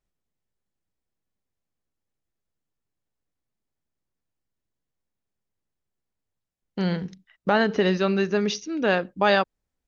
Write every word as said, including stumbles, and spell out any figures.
Hmm. Ben de televizyonda izlemiştim de bayağı.